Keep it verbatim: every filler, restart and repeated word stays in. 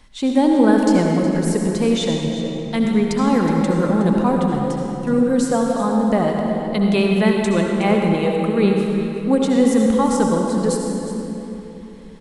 She then left him with precipitation, and retiring to her own apartment, threw herself on the bed, and gave vent to an agony of grief, which it is impossible to describe.